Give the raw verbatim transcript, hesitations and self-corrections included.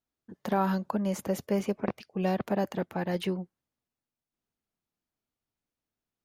Trabajan con esta especie particular para atrapar a Yu.